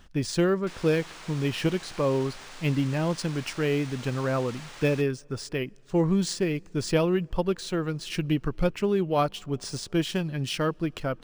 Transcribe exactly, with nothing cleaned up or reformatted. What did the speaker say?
They serve a clique whom they should expose and denounce and betray the generality, that is, the state, for whose sake the salaried public servants should be perpetually watched with suspicion and sharply kept